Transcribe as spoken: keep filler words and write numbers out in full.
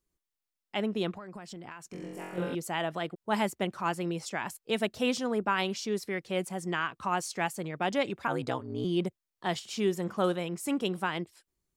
I think the important question to ask is exactly what you said of like, what has been causing me stress? If occasionally buying shoes for your kids has not caused stress in your budget, you probably don't need a shoes and clothing sinking fund.